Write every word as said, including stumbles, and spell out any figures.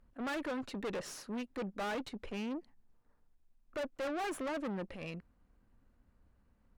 Am I going to bid a sweet goodbye to pain? But there was love in the pain.